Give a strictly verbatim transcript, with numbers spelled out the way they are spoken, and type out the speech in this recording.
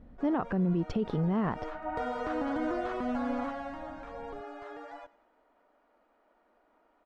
They're not going to be taking that.